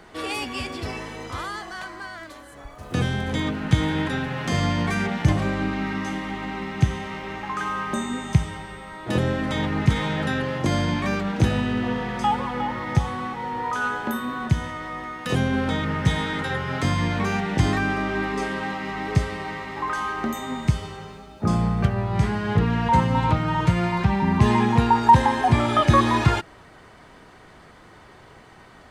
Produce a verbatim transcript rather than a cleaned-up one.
Can't get you on my mind.